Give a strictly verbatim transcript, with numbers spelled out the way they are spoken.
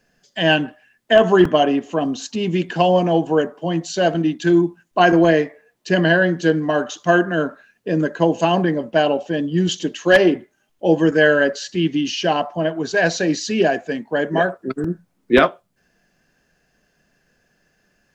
And everybody from Stevie Cohen over at Point seventy-two, by the way, Tim Harrington, Mark's partner in the co-founding of Battlefin, used to trade over there at Stevie's shop when it was S A C, I think, right, Mark? Mm-hmm. Yep.